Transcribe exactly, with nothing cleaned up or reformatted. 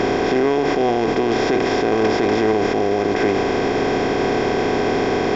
zero four two six seven six zero four one three.